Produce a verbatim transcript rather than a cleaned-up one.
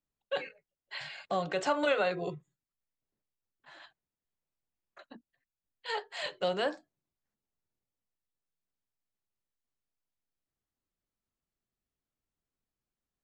어, 그러니까 찬물 말고. 너는?